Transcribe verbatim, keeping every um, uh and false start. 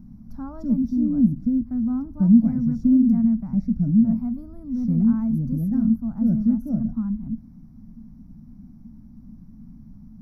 taller than he was, her long black hair rippling down her back, her heavily lidded eyes disdainful as they rested upon him.